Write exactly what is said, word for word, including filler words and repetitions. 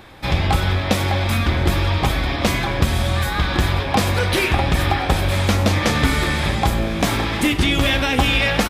Did you ever hear?